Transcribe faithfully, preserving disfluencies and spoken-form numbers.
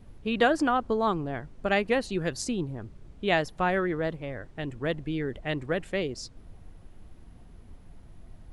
He does not belong there, but I guess you have seen him. He has fiery red hair, and red beard, and red face.